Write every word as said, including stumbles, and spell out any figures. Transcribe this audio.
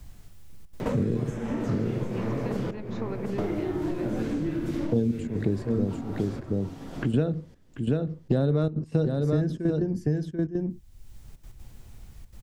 Demiş olabilirim yani. Evet. Çok eskiden, çok eskiden. Güzel, güzel. Yani ben sen, yani senin ben söylediğin, senin söylediğin